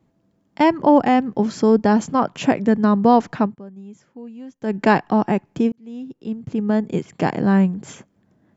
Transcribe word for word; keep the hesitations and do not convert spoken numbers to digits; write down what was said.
M O M also does not track the number of companies who use the guide or actively implement its guidelines